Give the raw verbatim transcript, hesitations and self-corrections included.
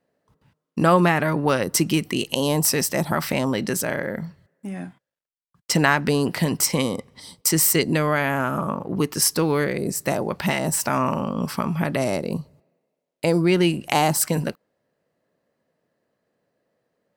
no matter what, to get the answers that her family deserve. Yeah. To not being content, to sitting around with the stories that were passed on from her daddy, and really asking the